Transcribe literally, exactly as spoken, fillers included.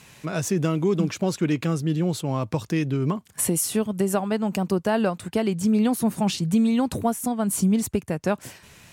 Assez dingo, donc je pense que les quinze millions sont à portée de main. C'est sûr, désormais, donc un total, en tout cas les dix millions sont franchis. dix millions trois cent vingt-six mille spectateurs.